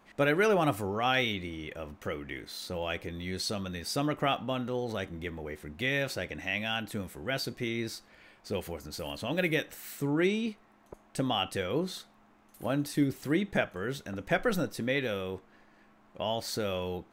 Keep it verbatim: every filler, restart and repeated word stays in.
But I really want a variety of produce, so I can use some of these summer crop bundles, I can give them away for gifts, I can hang on to them for recipes, so forth and so on. So I'm going to get three tomatoes, one, two, three peppers, and the peppers and the tomato also